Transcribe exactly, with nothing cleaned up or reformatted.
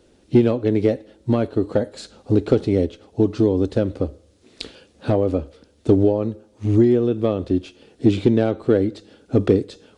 You're not going to get micro cracks on the cutting edge or draw the temper. However, the one real advantage is you can now create a bit